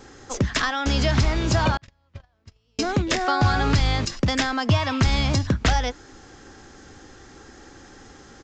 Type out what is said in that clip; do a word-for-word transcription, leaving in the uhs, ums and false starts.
I don't need your hands up. No, no. If I want a man, then I'ma get a man. But it